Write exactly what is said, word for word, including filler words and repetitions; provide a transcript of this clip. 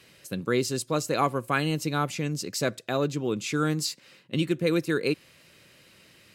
than braces. Plus, they offer financing options, accept eligible insurance, and you could pay with your